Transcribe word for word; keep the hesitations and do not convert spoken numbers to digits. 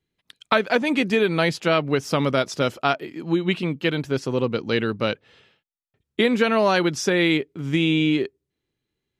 I, I think it did a nice job with some of that stuff. Uh, we, we can get into this a little bit later, but in general, I would say the